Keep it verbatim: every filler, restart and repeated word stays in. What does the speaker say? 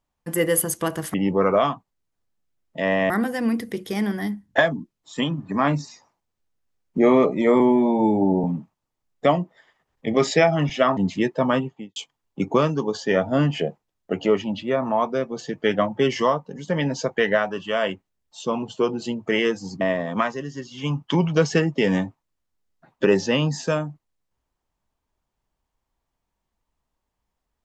dizer, dessas Piriri Bororó. plataformas é muito pequeno, né? É, sim, demais. Eu, eu... Então, e você arranjar hoje em dia tá mais difícil. E quando você arranja, porque hoje em dia a moda é você pegar um P J, justamente nessa pegada de, ai, somos todos empresas, é, mas eles exigem tudo da C L T, né? Presença,